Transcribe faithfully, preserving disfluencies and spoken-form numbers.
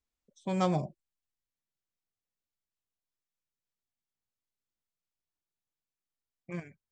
そんなもん。うん。